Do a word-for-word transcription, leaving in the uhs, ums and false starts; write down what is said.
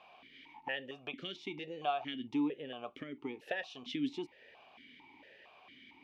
And because she didn't know how to do it in an appropriate fashion, she was just